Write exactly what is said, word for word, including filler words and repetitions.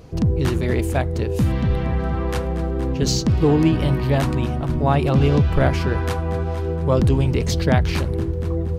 is very effective. Just slowly and gently apply a little pressure while doing the extraction.